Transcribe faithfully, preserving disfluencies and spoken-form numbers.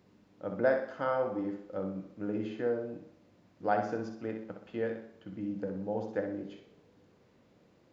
A black car with a Malaysian license plate appeared to be the most damaged